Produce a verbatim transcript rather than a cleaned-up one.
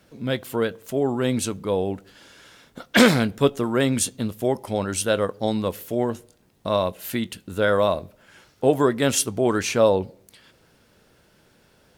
Make for it four rings of gold, and put the rings in the four corners that are on the four uh, feet thereof. Over against the border shall